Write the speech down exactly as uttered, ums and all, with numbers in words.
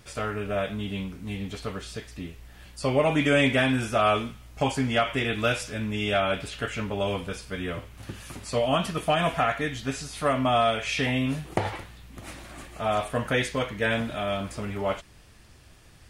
started uh, needing needing just over sixty. So what I'll be doing again is uh, posting the updated list in the uh, description below of this video. So on to the final package. This is from uh, Shane uh, from Facebook, again, um, somebody who watched